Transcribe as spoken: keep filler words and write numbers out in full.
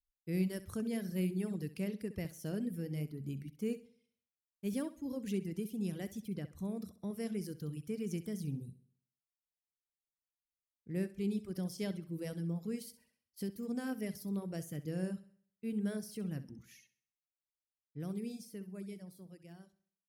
Une première réunion de quelques personnes venait de débuter, ayant pour objet de définir l'attitude à prendre envers les autorités des États-Unis. Le plénipotentiaire du gouvernement russe se tourna vers son ambassadeur, une main sur la bouche. L'ennui se voyait dans son regard